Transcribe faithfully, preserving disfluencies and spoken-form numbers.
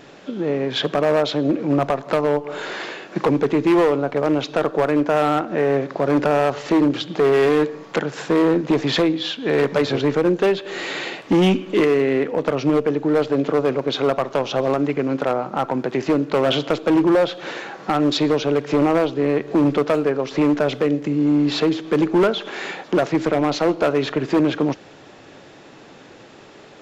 eh, separadas en un apartado competitivo en la que van a estar cuarenta, eh, cuarenta films de trece, dieciséis eh, países diferentes y eh, otras nueve películas dentro de lo que es el apartado Sabalandi, que no entra a competición. Todas estas películas han sido seleccionadas de un total de doscientas veintiséis películas, la cifra más alta de inscripciones que hemos